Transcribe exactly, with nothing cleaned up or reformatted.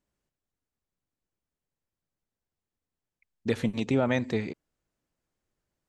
Definitivamente.